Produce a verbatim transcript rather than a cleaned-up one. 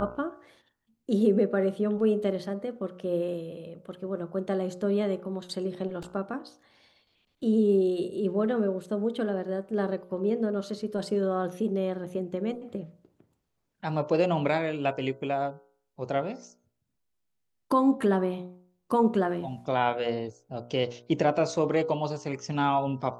Papa y me pareció muy interesante porque, porque bueno, cuenta la historia de cómo se eligen los papas y, y bueno, me gustó mucho, la verdad la recomiendo. No sé si tú has ido al cine recientemente. Ah, ¿me puede nombrar la película otra vez? Cónclave, Cónclave. Conclaves, ok. Y trata sobre cómo se selecciona un papá.